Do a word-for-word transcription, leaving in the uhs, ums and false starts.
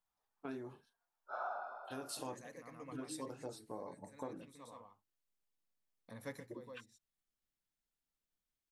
ايوه. خالد كان صالح. ساعتها كان عامله مع خالد ماجد صالح يا الكدواني اسطى في سنه عبقري. ألفين وسبعة. انا فاكر كويس.